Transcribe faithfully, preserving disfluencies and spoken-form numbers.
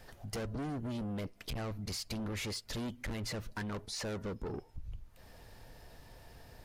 W. V. Metcalf distinguishes three kinds of unobservable.